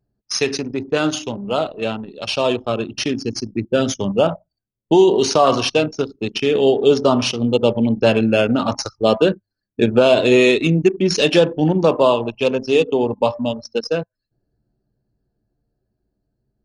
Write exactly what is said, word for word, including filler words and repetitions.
seçildikten sonra, yani aşağı yukarı iki il seçildikten sonra bu sazişdən çıxdı ki, o öz danışığında da bunun dəlillərini açıqladı və e, indi biz əgər bununla bağlı gələcəyə doğru baxmaq istəsək,